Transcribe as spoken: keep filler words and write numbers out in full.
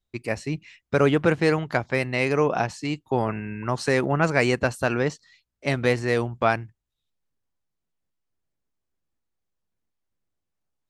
y que así, pero yo prefiero un café negro así con, no sé, unas galletas tal vez, en vez de un pan.